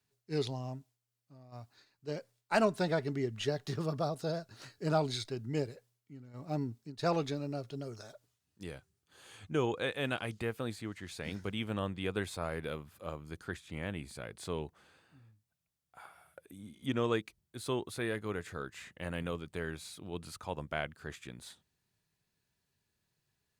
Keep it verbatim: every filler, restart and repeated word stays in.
Islam. Uh, that I don't think I can be objective about that, and I'll just admit it. You know, I'm intelligent enough to know that. Yeah. No, and I definitely see what you're saying, but even on the other side of, of the Christianity side, so, uh, you know, like, so say I go to church, and I know that there's, we'll just call them bad Christians.